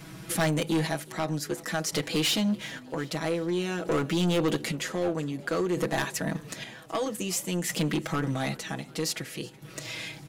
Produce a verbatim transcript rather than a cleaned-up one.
find that you have problems with constipation or diarrhea or being able to control when you go to the bathroom. All of these things can be part of myotonic dystrophy.